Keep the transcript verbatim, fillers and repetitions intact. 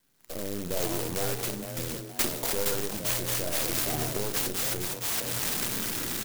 owned by the American Aquarium Society, the Board District.